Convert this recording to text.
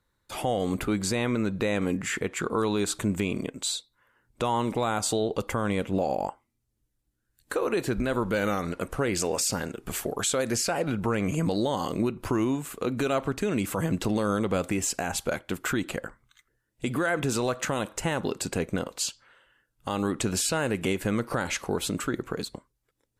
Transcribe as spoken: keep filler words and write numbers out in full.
home to examine the damage at your earliest convenience. Don Glassell, attorney at law. Codit had never been on an appraisal assignment before, so I decided bringing him along would prove a good opportunity for him to learn about this aspect of tree care. He grabbed his electronic tablet to take notes. En route to the site, I gave him a crash course in tree appraisal.